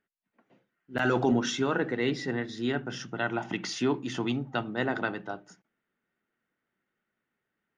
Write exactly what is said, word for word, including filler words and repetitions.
La locomoció requereix energia per superar la fricció i sovint també la gravetat.